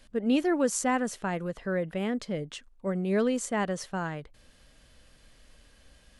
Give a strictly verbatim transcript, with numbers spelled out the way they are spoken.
but neither was satisfied with her advantage, or nearly satisfied.